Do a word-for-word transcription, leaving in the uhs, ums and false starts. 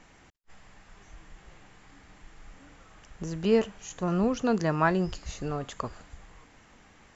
сбер что нужно для маленьких щеночков